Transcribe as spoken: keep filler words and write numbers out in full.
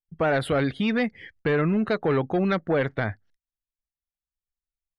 para su aljibe, pero nunca colocó una puerta.